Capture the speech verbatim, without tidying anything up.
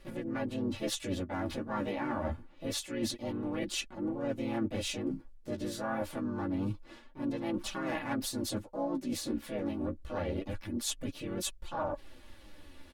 I've imagined histories about it by the hour, histories in which unworthy ambition, the desire for money, and an entire absence of all decent feeling would play a conspicuous part.